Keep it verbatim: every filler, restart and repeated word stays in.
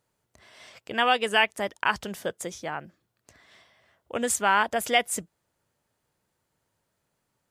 Genauer gesagt seit achtundvierzig Jahren. Und es war das letzte